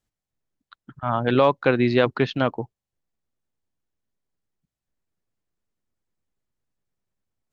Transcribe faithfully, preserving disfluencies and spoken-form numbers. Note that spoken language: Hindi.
हाँ, लॉक कर दीजिए आप कृष्णा को।